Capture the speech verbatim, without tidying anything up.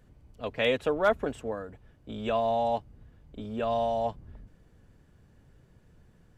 Okay, it's a reference word. Y'all, y'all.